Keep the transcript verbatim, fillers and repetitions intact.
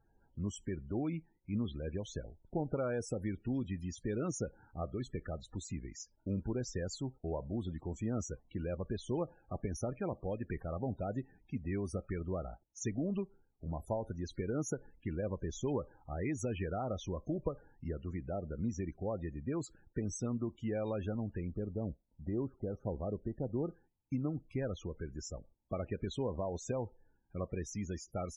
nos perdoe e nos leve ao céu. Contra essa virtude de esperança, há dois pecados possíveis. Um por excesso ou abuso de confiança, que leva a pessoa a pensar que ela pode pecar à vontade, que Deus a perdoará. Segundo, uma falta de esperança que leva a pessoa a exagerar a sua culpa e a duvidar da misericórdia de Deus, pensando que ela já não tem perdão. Deus quer salvar o pecador e não quer a sua perdição. Para que a pessoa vá ao céu, ela precisa estar